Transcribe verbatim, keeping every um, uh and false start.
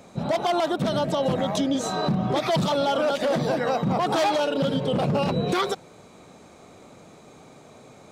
ba palla ke thaka tsa bona Tunis ba tlo khalla rena ba khalla rena ditoro